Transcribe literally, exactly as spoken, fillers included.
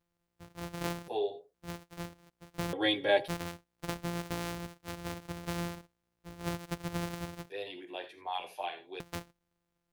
Pull the rein back. Then you would like to modify with